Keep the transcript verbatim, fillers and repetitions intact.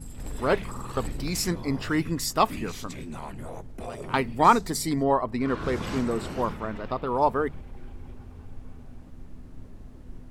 read some decent, intriguing stuff here for me. Like, I wanted to see more of the interplay between those four friends. I thought they were all very